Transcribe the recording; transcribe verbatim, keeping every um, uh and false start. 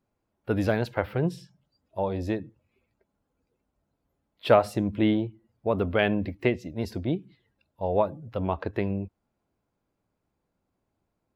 the designer's preference, or is it just simply what the brand dictates it needs to be, or what the marketing